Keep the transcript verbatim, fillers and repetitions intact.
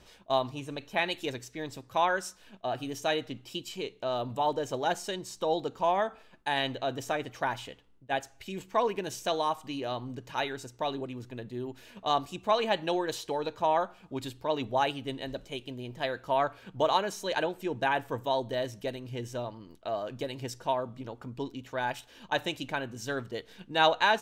Um, he's a mechanic. He has experience with cars. Uh, he decided to teach it, um, Valdez a lesson, stole the car, and uh, decided to trash it. That's he was probably going to sell off the um, the tires. That's probably what he was going to do. Um, he probably had nowhere to store the car, which is probably why he didn't end up taking the entire car. But honestly, I don't feel bad for Valdez getting his um uh getting his car you know completely trashed. I think he kind of deserved it. Now, as